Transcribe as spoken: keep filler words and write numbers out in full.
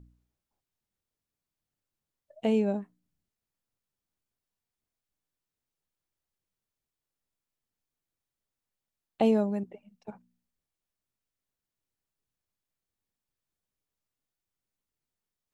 ايوه. ايوه بجد هي تحفة.